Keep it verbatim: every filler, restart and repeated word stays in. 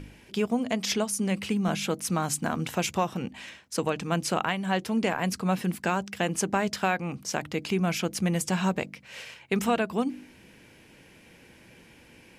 Die Regierung entschlossene Klimaschutzmaßnahmen versprochen. So wollte man zur Einhaltung der eins Komma fünf Grad Grenze beitragen, sagte Klimaschutzminister Habeck. Im Vordergrund